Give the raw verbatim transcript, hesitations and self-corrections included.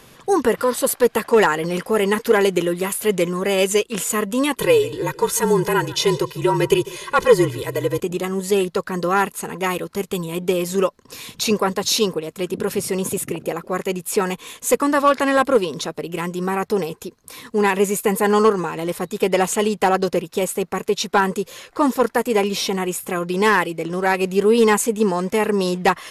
Un percorso spettacolare nel cuore naturale dell'Ogliastra e del Nuorese, il Sardinia Trail, la corsa montana di cento chilometri, ha preso il via dalle vette di Lanusei, toccando Arzana, Gairo, Tertenia ed Esulo. cinquantacinque gli atleti professionisti iscritti alla quarta edizione, seconda volta nella provincia per i grandi maratoneti. Una resistenza non normale alle fatiche della salita, la dote richiesta ai partecipanti, confortati dagli scenari straordinari del nuraghe di Ruinas e di Monte Armida,